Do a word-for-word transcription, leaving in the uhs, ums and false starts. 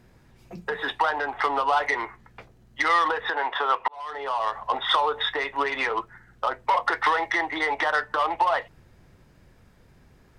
This is Brendan from the Lagan. You're listening to the Blarney Hour on Solid State Radio. Now, buck a drink, Indy, and get her done, boy.